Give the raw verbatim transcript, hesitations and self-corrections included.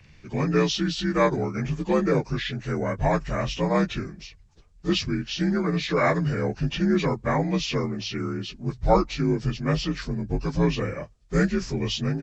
the Glendale C C dot org, and to the Glendale Christian K Y podcast on iTunes. This week, Senior Minister Adam Hale continues our Boundless Sermon series with part two of his message from the book of Hosea. Thank you for listening.